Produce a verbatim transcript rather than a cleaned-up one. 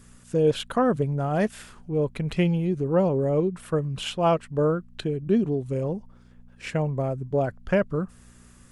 This carving knife will continue the railroad from Slouchburg to Doodleville, shown by the black pepper.